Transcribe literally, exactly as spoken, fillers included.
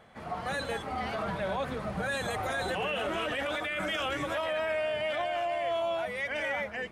Cuédele el negocio. Cuédele, cuédele. No, no, lo mismo que tiene el mío, lo mismo que tiene.